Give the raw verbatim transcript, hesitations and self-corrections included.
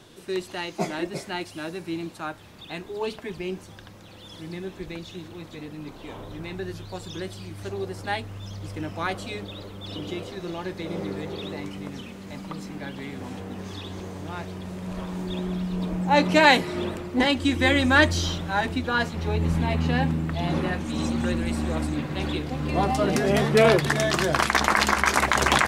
first aid, know the snakes, know the venom type, and always prevent. Remember, prevention is always better than the cure. Remember, there's a possibility you fiddle with a snake, he's going to bite you, inject you with a lot of venom, you're allergic to the antivenom, and things can go very wrong. Right. Okay, thank you very much. I hope you guys enjoyed the snake show, and uh, please enjoy the rest of your afternoon. Thank you. Thank you. Thank you.